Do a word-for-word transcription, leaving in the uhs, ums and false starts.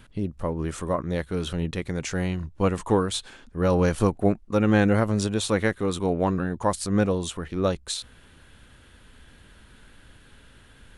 He'd probably forgotten the echoes when he'd taken the train, but of course, the railway folk won't let a man who happens to dislike echoes go wandering across the meadows where he likes.